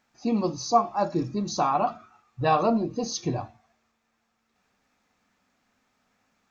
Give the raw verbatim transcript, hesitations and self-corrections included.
Timeḍsa akked timseɛṛeq daɣen d tasekla.